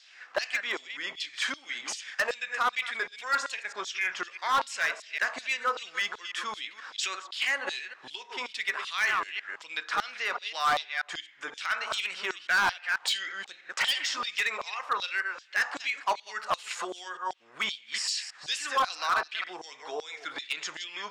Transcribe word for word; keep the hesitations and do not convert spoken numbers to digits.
That could be a week to two weeks, and then the time between the first technical screener to on-site, that could be another week or two weeks. So a candidate looking to get hired, from the time they apply to the time they even hear back to potentially getting the offer letter, that could be upwards of four weeks. This is why a lot of people who are going through the interview loop